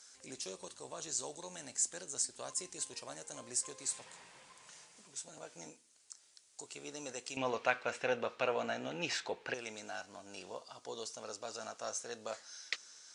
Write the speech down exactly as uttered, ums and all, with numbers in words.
Или човекот кој важи за огромен експерт за ситуациите и случувањата на Блискиот Исток. Господин Вакнин, кога ќе видиме дека имало таква средба прво на едно ниско прелиминарно ниво, а подоцна врз база на таа средба